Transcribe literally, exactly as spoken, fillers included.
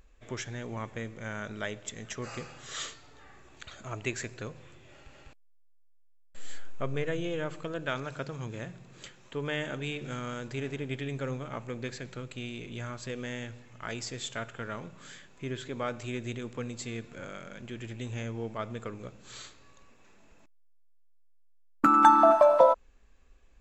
Portion है वहाँ पे लाइट छोड़ के आप देख सकते हो। अब मेरा ये रफ कलर डालना ख़त्म हो गया है, तो मैं अभी धीरे धीरे डिटेलिंग करूँगा। आप लोग देख सकते हो कि यहाँ से मैं आई से स्टार्ट कर रहा हूँ, फिर उसके बाद धीरे धीरे ऊपर नीचे जो डिटेलिंग है वो बाद में करूँगा।